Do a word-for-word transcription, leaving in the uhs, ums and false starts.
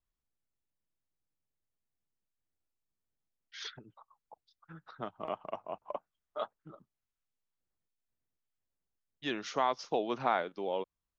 哈哈哈哈，印刷错误太多了。